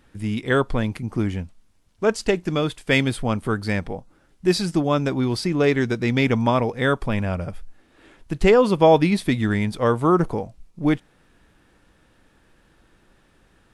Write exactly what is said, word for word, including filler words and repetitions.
the airplane conclusion. Let's take the most famous one, for example. This is the one that we will see later that they made a model airplane out of. The tails of all these figurines are vertical, which